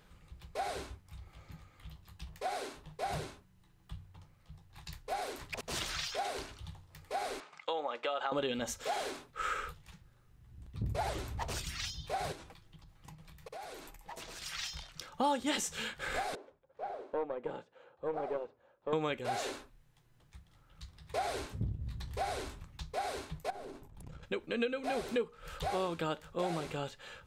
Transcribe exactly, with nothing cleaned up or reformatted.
Oh my god, how am I doing this? Oh yes! Oh my god, oh my god, oh my gosh. No, no, no, no, no, no! Oh god, oh my god,